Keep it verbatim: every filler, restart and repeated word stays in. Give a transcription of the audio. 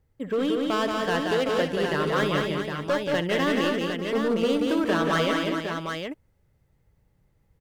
रुईपाद काकेड़ पदी रामायण तो कन्नड़ा में कुमुदेंदु रामायण रामायण